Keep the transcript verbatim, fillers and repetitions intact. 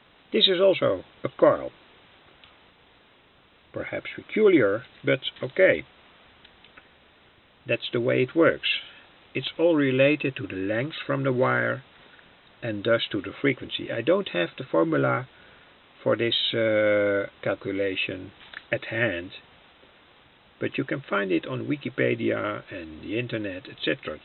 This is also a coil. Perhaps peculiar, but okay. That's the way it works. It's all related to the length from the wire and thus to the frequency. I don't have the formula for this uh, calculation at hand, but you can find it on Wikipedia and the internet, et cetera.